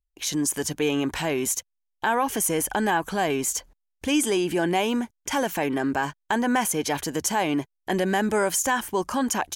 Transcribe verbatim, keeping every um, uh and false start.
restrictions that are being imposed, our offices are now closed. Please leave your name, telephone number, and a message after the tone, and a member of staff will contact